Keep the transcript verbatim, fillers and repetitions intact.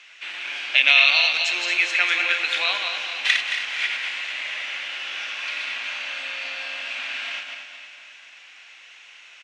And uh, all the tooling is coming with as well.